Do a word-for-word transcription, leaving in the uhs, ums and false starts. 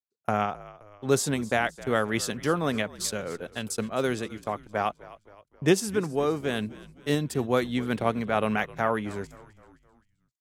uh, listening back to our recent journaling episode and some others that you've talked about, this has been woven into what you've been talking about on Mac Power Users